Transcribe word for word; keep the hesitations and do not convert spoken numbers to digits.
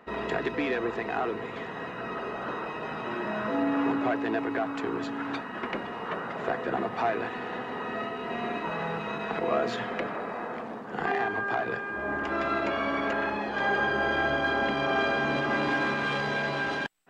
Tried to beat everything out of me. One part they never got to was the fact that I'm a pilot. I was. I am a pilot.